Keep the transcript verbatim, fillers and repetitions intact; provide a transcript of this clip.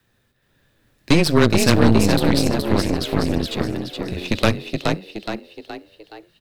These were the several recordings for Ministry. If you'd like, if you'd like, if you'd like, if you'd like, if you'd like.